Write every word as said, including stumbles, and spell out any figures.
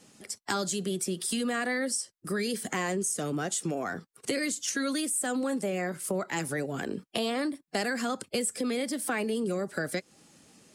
L G B T Q matters, grief, and so much more. There is truly someone there for everyone. And BetterHelp is committed to finding your perfect